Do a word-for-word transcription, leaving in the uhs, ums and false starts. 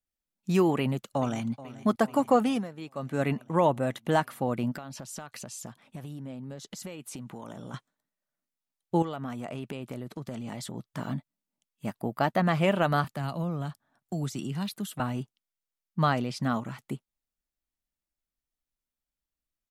Juuri nyt olen, mutta koko viime viikon pyörin Robert Blackfordin kanssa Saksassa ja viimein myös Sveitsin puolella. Ulla-Maija ei peitellyt uteliaisuuttaan. Ja kuka tämä herra mahtaa olla? Uusi ihastus vai? Mailis naurahti.